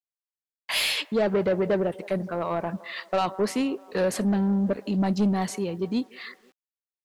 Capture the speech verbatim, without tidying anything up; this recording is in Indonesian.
Ya beda-beda berarti kan kalau orang. Kalau aku sih, eee, seneng berimajinasi ya. Jadi